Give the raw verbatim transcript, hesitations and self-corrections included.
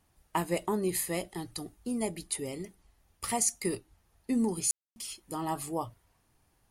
avait en effet un ton inhabituel, presque humoristique dans la voix.